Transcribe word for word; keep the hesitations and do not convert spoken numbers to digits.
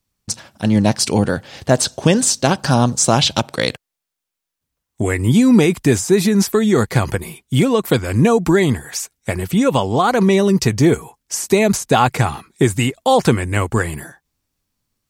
on your next order. That's quince.com slash upgrade. When you make decisions for your company, you look for the no-brainers. And if you have a lot of mailing to do, Stamps dot com is the ultimate no-brainer.